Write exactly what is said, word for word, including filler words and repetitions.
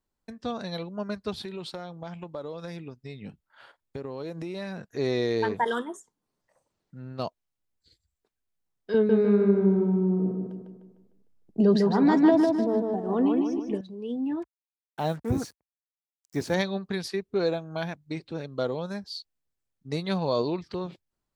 momento- en algún momento sí lo usaban más los varones y los niños, pero hoy en día eh, ¿Pantalones? no. Mm, lo usaban más los, los varones, los niños. Mm, Antes, quizás en un principio eran más vistos en varones, niños o adultos,